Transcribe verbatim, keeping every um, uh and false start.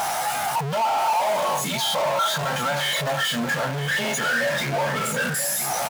Not all of these folks have a direct connection to our nuclear anti-war movements.